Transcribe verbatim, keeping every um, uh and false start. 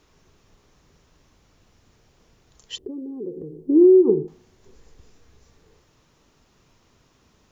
что надо то мяу